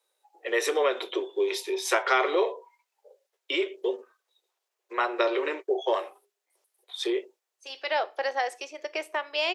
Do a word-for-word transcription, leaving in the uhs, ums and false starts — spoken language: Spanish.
En ese momento tú pudiste sacarlo y pum, mandarle un empujón, ¿sí? Sí, pero, pero ¿sabes qué? Siento que es también